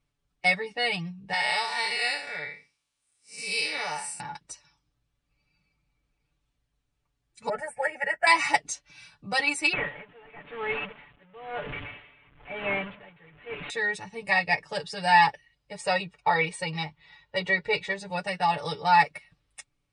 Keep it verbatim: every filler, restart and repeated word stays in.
everything that we'll just leave it at that. But he's here, and so I got to read the book, and they drew pictures. I think I got clips of that. If so, you've already seen it. They drew pictures of what they thought it looked like.